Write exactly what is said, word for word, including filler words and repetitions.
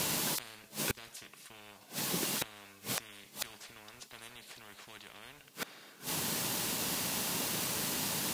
Um, but that's it for um, the built-in ones, and then you can record your own.